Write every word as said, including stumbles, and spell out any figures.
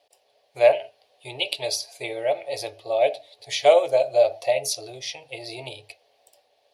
Then, uniqueness theorem is employed to show that the obtained solution is unique.